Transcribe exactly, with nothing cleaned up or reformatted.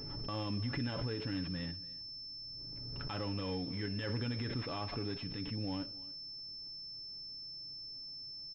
Um, you cannot play a trans man. I don't know. You're never gonna get this Oscar that you think you want.